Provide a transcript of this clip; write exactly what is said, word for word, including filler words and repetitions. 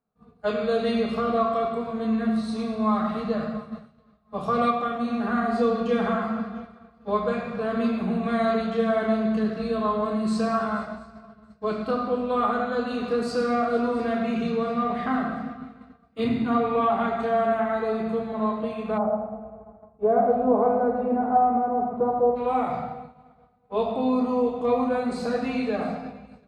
الذي خلقكم من نفس واحدة وخلق منها زوجها وبث منهما رجالا كثيرا ونساء واتقوا الله الذي تساءلون به والأرحام إن الله كان عليكم رقيبا يا أيها الذين آمنوا اتقوا الله وقولوا قولا سديدا